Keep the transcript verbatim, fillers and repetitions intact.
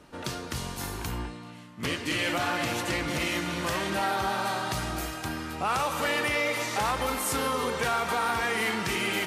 Mit dir war ich dem Himmel nah, auch wenn ich ab und zu dabei in die